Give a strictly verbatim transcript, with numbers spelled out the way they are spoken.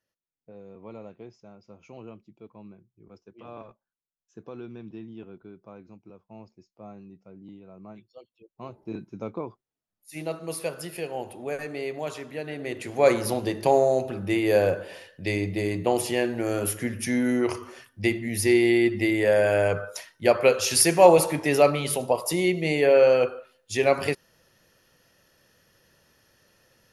Euh, voilà, la Grèce, ça, ça change un petit peu quand même. Tu vois, c'est Oui, oui, pas, c'est pas le même délire que, par exemple, la France, l'Espagne, l'Italie, l'Allemagne. Hein, exactement. t'es, t'es d'accord? C'est une atmosphère différente. Ouais, mais moi j'ai bien aimé. Tu vois, ils ont des temples, des, euh, des, des d'anciennes euh, sculptures, des musées, des. Euh, il y a plein. Je sais pas où est-ce que tes amis ils sont partis, mais euh, j'ai l'impression